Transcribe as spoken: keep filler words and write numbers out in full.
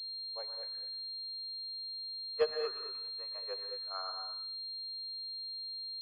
like get to each thing, I guess, uh,